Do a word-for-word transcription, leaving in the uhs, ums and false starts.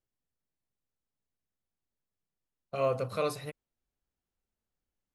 اه طب خلاص احنا